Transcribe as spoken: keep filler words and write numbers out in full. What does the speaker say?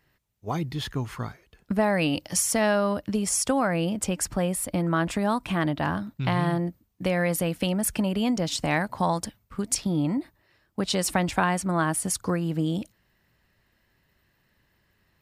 Why Disco Fried? Very. So the story takes place in Montreal, Canada, mm-hmm. and there is a famous Canadian dish there called poutine, which is French fries, molasses, gravy.